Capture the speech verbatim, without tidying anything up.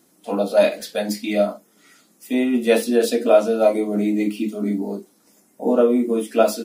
थोड़ा सा एक्सपेंस किया। फिर जैसे जैसे क्लासेस आगे बढ़ी देखी थोड़ी बहुत, और अभी कुछ क्लासेस